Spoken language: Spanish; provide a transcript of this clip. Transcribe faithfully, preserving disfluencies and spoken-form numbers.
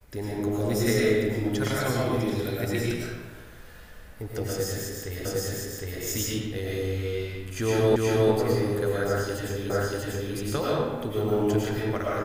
Tiene, como dice, tiene mucha razón en la decir. Entonces, este, entonces, este, sí, eh, yo, yo considero que va a ser listo. Tuve mucho tiempo para